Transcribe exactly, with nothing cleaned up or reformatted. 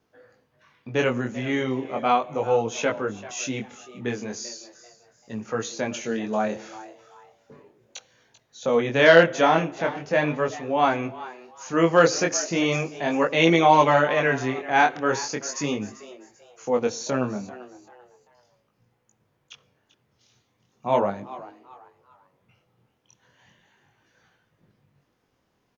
bit of review about the whole shepherd-sheep business in first century life. So you there? John chapter ten, verse one through verse sixteen, and we're aiming all of our energy at verse sixteen for the sermon. All right.